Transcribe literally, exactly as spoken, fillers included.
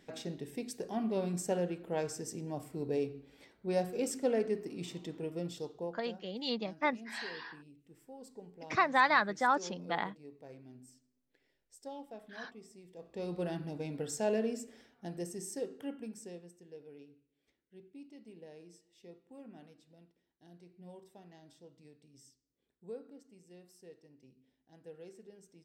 action to fix the ongoing salary crisis in Mafube. We have escalated the issue to provincial court. 可以给你一点看看咱俩的交情呗。Staff have not received October and November salaries, and this is crippling service delivery. Repeated delays show poor management and ignored financial duties. Workers deserve certainty, and the residents deserve